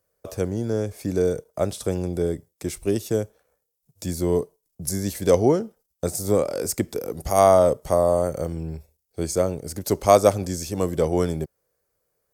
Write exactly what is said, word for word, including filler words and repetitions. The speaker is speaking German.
Termine, viele anstrengende Gespräche, die so, die sich wiederholen. Also so, es gibt ein paar, paar, ähm, soll ich sagen, es gibt so ein paar Sachen, die sich immer wiederholen in dem